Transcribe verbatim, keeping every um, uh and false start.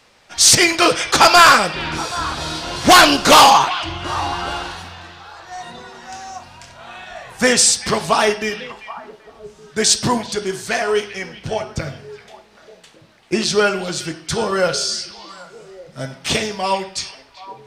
single command, one God. This provided, this proved to be very important. Israel was victorious and came out